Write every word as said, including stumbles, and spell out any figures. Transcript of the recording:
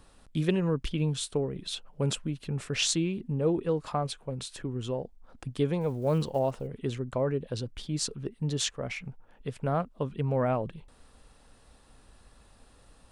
Even in repeating stories, whence we can foresee no ill consequence to result, the giving of one's author is regarded as a piece of indiscretion, if not of immorality.